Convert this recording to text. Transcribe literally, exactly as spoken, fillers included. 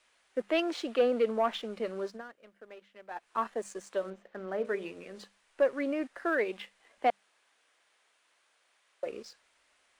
The thing she gained in Washington was not information about office systems and labor unions, but renewed courage that ways.